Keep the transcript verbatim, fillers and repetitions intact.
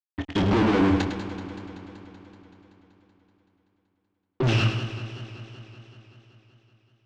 الجملة دي